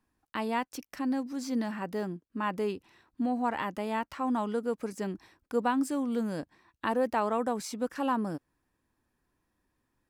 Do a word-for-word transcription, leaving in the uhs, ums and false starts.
आइया थिकखानो बुजिनो हादों मादै महर आदाया थावनाव लोगोफोरजों गोबां जौ लोङो आरो दावराव दावसिबो खालामो.